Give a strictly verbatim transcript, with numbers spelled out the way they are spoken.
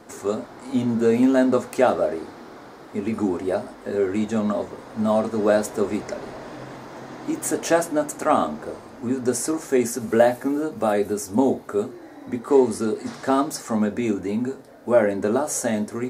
in the inland of Chiavari, in Liguria, a region of northwest of Italy. It's a chestnut trunk with the surface blackened by the smoke because it comes from a building where in the last century